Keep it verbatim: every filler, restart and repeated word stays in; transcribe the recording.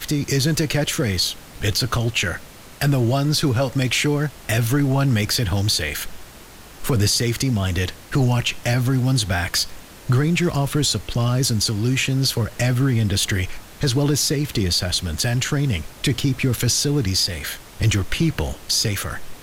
Safety isn't a catchphrase, it's a culture. And the ones who help make sure everyone makes it home safe. For the safety-minded who watch everyone's backs, Grainger offers supplies and solutions for every industry, as well as safety assessments and training to keep your facilities safe and your people safer.